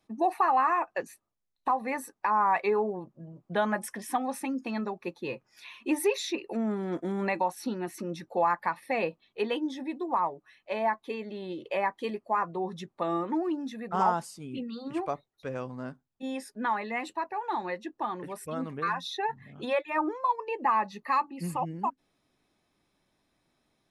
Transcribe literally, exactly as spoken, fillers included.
Vou falar, talvez ah, eu dando a descrição você entenda o que que é. Existe um, um negocinho assim de coar café, ele é individual, é aquele, é aquele coador de pano individual, Ah, sim, de pequenininho. papel, né? Isso, não, ele não é de papel não, é de pano, É de você pano mesmo? encaixa Ah. e ele é uma unidade, cabe só Uhum.